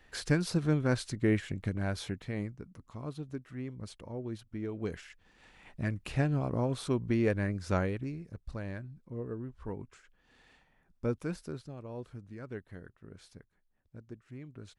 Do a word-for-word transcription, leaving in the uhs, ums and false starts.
Extensive investigation can ascertain that the cause of the dream must always be a wish, and cannot also be an anxiety, a plan, or a reproach. But this does not alter the other characteristic, that the dream does